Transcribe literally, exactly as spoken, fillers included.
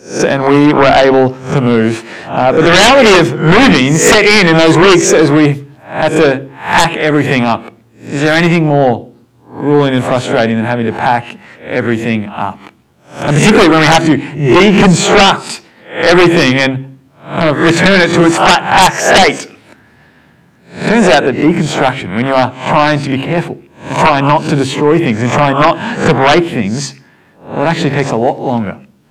and we were able to move. Uh, but the reality of moving set in in those weeks as we had to pack everything up. Is there anything more grueling and frustrating than having to pack everything up? And particularly when we have to deconstruct everything and uh, return it to its flat pack state. It turns out that deconstruction, when you are trying to be careful and trying not to destroy things and trying not to break things, well, it actually takes a lot longer